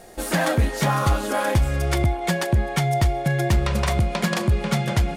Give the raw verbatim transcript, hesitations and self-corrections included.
Savage Charles, right?